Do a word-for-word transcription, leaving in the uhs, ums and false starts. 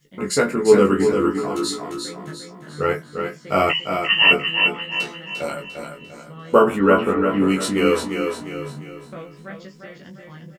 Eccentric will never get over cause, right? Right. Uh, uh, uh, uh, uh, uh, barbecue wrapped up a few weeks ago.